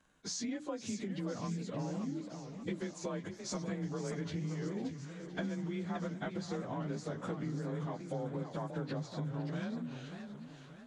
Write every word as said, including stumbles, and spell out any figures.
see if like he can do it on his own, if it's like something related to you, and then we have an episode on this that could be really helpful with Doctor Justin Hillman.